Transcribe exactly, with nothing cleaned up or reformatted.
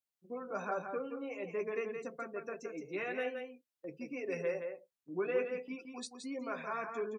fulɗo haa tonni e degereji capanɗe tati e jeenayi e kikiiɗe hee nguleeki ki ustiima haa tonni